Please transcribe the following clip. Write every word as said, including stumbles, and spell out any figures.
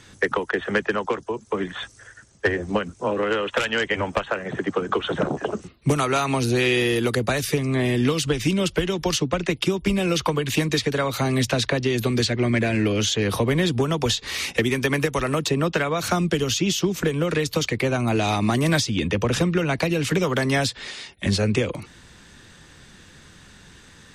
e co que se mete no corpo, pois Eh, bueno, o extraño é que non pasaran este tipo de cousas antes, ¿no? Bueno, hablábamos de lo que padecen eh, los vecinos, pero por su parte, ¿qué opinan los comerciantes que trabajan en estas calles donde se aglomeran los eh, jóvenes? Bueno, pues evidentemente por la noche no trabajan, pero sí sufren los restos que quedan a la mañana siguiente. Por ejemplo, en la calle Alfredo Brañas, en Santiago.